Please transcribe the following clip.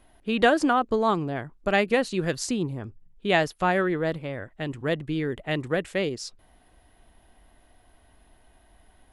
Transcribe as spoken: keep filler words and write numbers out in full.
He does not belong there, but I guess you have seen him. He has fiery red hair, and red beard, and red face.